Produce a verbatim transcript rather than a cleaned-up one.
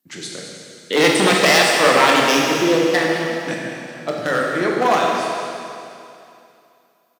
Interesting. Is it too much to ask for a Rodney Dangerfield cameo? Apparently it was.